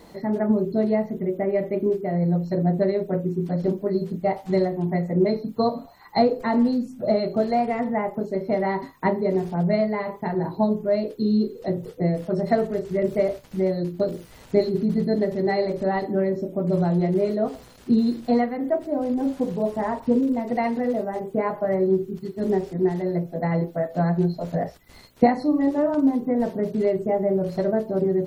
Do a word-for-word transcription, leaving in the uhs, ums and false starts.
Alejandra Montoya, secretaria técnica del Observatorio de Participación Política de las Mujeres en México, a mis eh, colegas, la consejera Adriana Favela, Carla Humphrey y el eh, consejero presidente del, del Instituto Nacional Electoral, Lorenzo Córdoba Vianello. Y el evento que hoy nos convoca tiene una gran relevancia para el Instituto Nacional Electoral y para todas nosotras, que asume nuevamente la presidencia del Observatorio de